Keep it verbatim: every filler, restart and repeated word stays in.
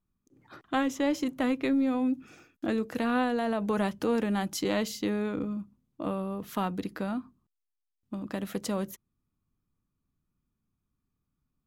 Așa, și taică-miu lucra la laborator în aceeași uh, fabrică uh, care făcea oțel.